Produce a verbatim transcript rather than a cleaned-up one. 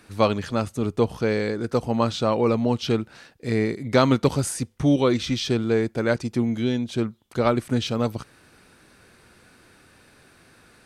כבר נכנסנו לתוך, לתוך ממש העולמות של, גם לתוך הסיפור האישי של טליה טיטון גרין, של קרה לפני שנה וחצי.